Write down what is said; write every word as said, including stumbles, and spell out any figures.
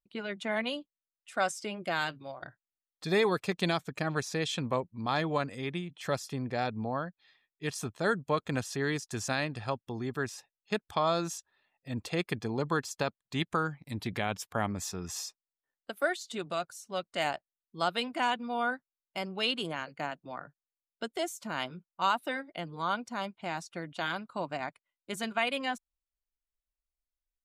particular journey, trusting God more. Today, we're kicking off the conversation about My one eighty, Trusting God More. It's the third book in a series designed to help believers hit pause and take a deliberate step deeper into God's promises. The first two books looked at loving God more and waiting on God more. But this time, author and longtime pastor John Kovac is inviting us